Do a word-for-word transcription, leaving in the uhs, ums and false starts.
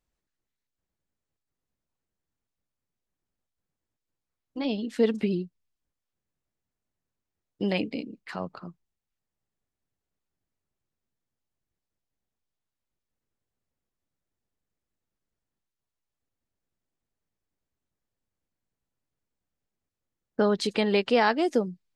नहीं फिर भी। नहीं नहीं नहीं, खाओ खाओ। तो चिकन लेके आ गए तुम?